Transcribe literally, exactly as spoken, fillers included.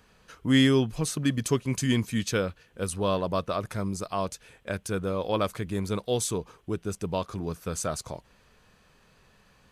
We will possibly be talking to you in future as well about the outcomes out at uh, the All Africa Games and also with this debacle with uh, SASCOC.